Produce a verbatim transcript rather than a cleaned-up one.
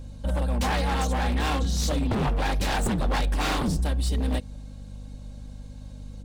The fucking White House right now, just so you know my black ass like a white clown. This type of shit that make